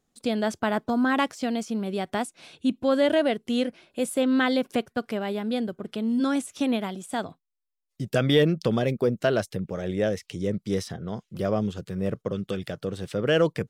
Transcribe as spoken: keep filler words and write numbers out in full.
tiendas para tomar acciones inmediatas y poder revertir ese mal efecto que vayan viendo, porque no es generalizado. Y también tomar en cuenta las temporalidades que ya empiezan, ¿no? Ya vamos a tener pronto el catorce de febrero, que